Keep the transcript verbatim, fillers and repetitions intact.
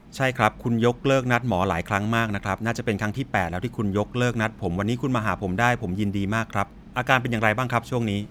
ใช่ครับคุณยกเลิกนัดหมอหลายครั้งมากนะครับน่าจะเป็นครั้งที่แปดแล้วที่คุณยกเลิกนัดผมวันนี้คุณมาหาผมได้ผมยินดีมากครับอาการเป็นอย่างไรบ้างครับช่วงนี้